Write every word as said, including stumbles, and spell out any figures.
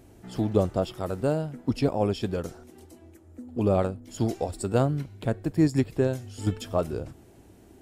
suvdan tashqarida ucha olishidir. Ular suv ostidan katta tezlikda suzib chiqadi.